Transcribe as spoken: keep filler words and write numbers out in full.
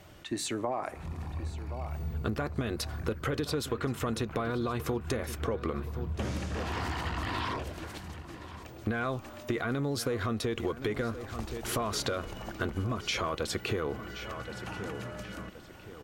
to survive, to survive. And that meant that predators were confronted by a life-or-death problem. Now, the animals they hunted were bigger, faster, and much harder to kill.